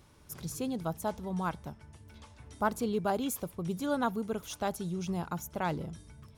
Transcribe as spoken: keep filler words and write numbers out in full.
воскресенье двадцатого марта. Партия лейбористов победила на выборах в штате Южная Австралия.